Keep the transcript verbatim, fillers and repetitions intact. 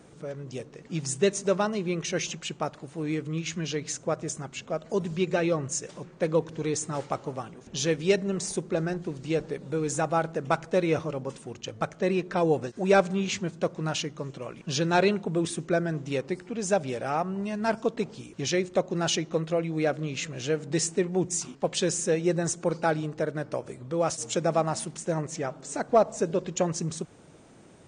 diety. I w zdecydowanej większości przypadków ujawniliśmy, że ich skład jest na przykład odbiegający od tego, który jest na opakowaniu. Że w jednym z suplementów diety były zawarte bakterie chorobotwórcze, bakterie kałowe. Ujawniliśmy w toku naszej kontroli, że na rynku był suplement diety, który zawiera narkotyki. Jeżeli w toku naszej kontroli ujawniliśmy, że w dystrybucji poprzez jeden z portali internetowych była sprzedawana substancja w zakładce dotyczącym suplementu,